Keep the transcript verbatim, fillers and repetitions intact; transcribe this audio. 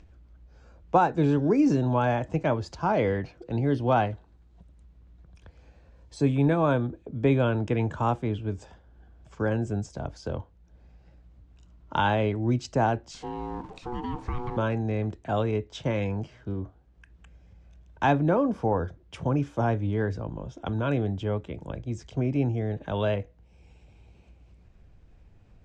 But there's a reason why I think I was tired, and here's why. So you know I'm big on getting coffees with friends and stuff, so I reached out to a comedian friend of mine named Elliot Chang, who I've known for twenty-five years almost. I'm not even joking. Like, he's a comedian here in L A.